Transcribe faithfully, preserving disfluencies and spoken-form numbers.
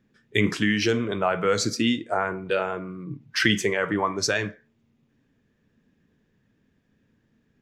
inclusion and diversity and um, treating everyone the same.